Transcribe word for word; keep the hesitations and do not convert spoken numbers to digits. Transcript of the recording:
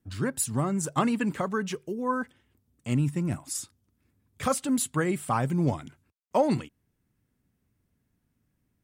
drips, runs, uneven coverage, or anything else. Custom Spray five in one. Only